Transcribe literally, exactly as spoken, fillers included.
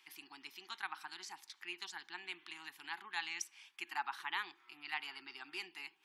cincuenta y cinco trabajadores adscritos al Plan de Empleo de Zonas Rurales que trabajarán en el área de medio ambiente.